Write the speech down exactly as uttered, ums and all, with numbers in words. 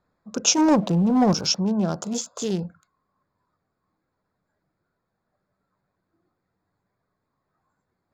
Почему ты не можешь меня отвезти?